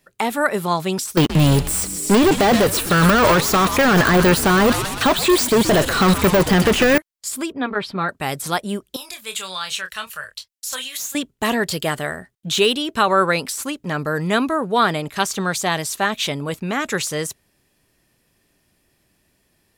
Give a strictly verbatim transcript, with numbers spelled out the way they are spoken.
Ever-evolving sleep needs. Need a bed that's firmer or softer on either side? Helps you sleep at a comfortable temperature? Sleep Number smart beds let you individualize your comfort, so you sleep better together. J D Power ranks Sleep Number number one in customer satisfaction with mattresses